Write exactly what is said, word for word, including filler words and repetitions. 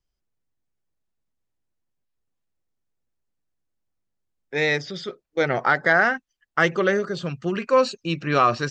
Eh, eso es- bueno, acá hay colegios que son públicos y privados.